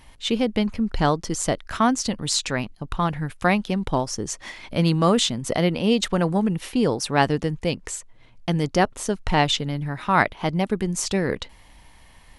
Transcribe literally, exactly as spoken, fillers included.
She had been compelled to set constant restraint upon her frank impulses and emotions at an age when a woman feels rather than thinks, and the depths of passion in her heart had never been stirred.